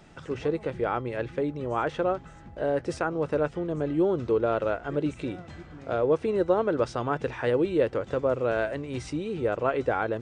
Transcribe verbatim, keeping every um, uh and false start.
دخل الشركة في عام ألفين وعشرة تسعة وثلاثين مليون دولار أمريكي. وفي نظام البصمات الحيوية تعتبر إن إي سي هي الرائدة عالميا